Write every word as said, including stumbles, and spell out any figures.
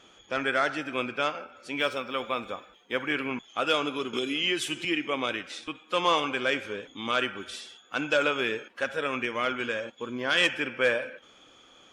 தன்னுடைய ராஜ்யத்துக்கு வந்துட்டான், சிங்காசனத்துல உட்காந்துட்டான். எப்படி இருக்கும்? அது அவனுக்கு ஒரு பெரிய சுத்திகரிப்பா மாறிடுச்சு. சுத்தமா அவனுடைய லைஃப் மாறி போச்சு. அந்த அளவு கர்த்தர் அவனுடைய வாழ்வில ஒரு நியாய தீர்ப்பை